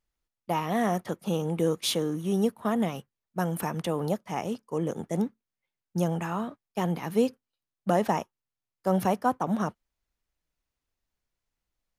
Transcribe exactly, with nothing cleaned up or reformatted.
đã thực hiện được sự duy nhất hóa này bằng phạm trù nhất thể của lượng tính. Nhân đó, Kant đã viết, bởi vậy, cần phải có tổng hợp